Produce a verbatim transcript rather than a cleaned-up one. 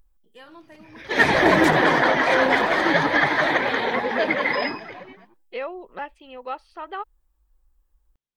Eu não tenho muito... Eu, assim, eu gosto só da